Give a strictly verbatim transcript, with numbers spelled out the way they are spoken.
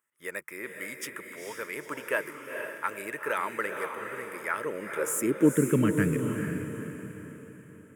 எனக்கு பீச்சுக்கு போகவே பிடிக்காது. அங்க இருக்கிற ஆம்பளைங்க, பொம்பளைங்க யாரும் ட்ரெஸ்ஸே போட்டிருக்க மாட்டாங்க.